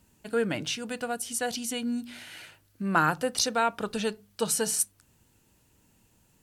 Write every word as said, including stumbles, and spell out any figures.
jakoby menší ubytovací zařízení. Máte třeba, protože to se